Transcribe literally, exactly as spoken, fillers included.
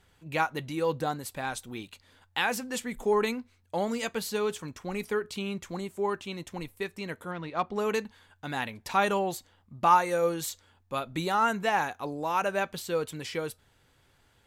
got the deal done this past week. As of this recording, only episodes from twenty thirteen, twenty fourteen, and twenty fifteen are currently uploaded. I'm adding titles, bios, but beyond that, a lot of episodes from the show's